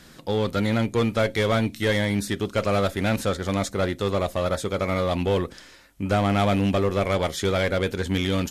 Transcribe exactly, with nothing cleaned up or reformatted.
o tenint en compte que Bankia i Institut Català de Finances, que són els creditors de la Federació Catalana d'Handbol, demanaven un valor de reversió de gairebé tres milions